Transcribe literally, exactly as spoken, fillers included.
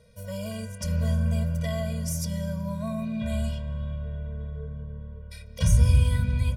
Faith to believe that you still want me. They say I need